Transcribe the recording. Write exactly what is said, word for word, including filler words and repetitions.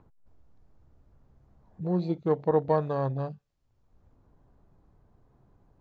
музыка про банана